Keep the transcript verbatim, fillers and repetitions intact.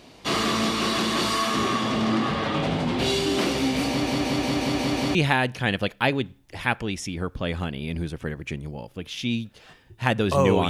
She had kind of like, I would happily see her play Honey in Who's Afraid of Virginia Woolf. Like she had those oh, nuances